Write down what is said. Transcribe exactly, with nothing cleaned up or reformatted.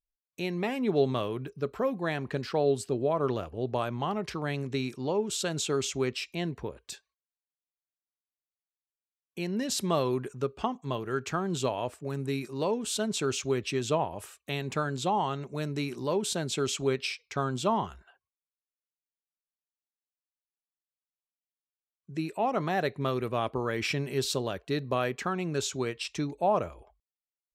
In manual mode, the program controls the water level by monitoring the low sensor switch input. In this mode, the pump motor turns off when the low sensor switch is off and turns on when the low sensor switch turns on. The automatic mode of operation is selected by turning the switch to auto.